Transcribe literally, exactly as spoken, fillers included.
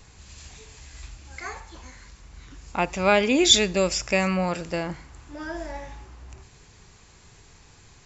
отвали жидовская морда